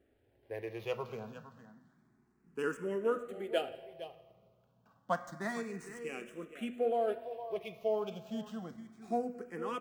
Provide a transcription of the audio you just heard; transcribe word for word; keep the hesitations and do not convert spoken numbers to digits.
than it has ever been. There's more work to be done. But today in Saskatchewan, people are looking forward to the future with hope and